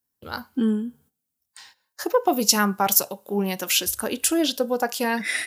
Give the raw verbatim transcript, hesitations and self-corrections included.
Mm. Chyba powiedziałam bardzo ogólnie to wszystko i czuję, że to było takie